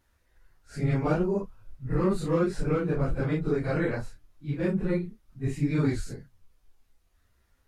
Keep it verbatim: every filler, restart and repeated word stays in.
Sin embargo, Rolls-Royce cerró el departamento de carreras y Bentley decidió irse.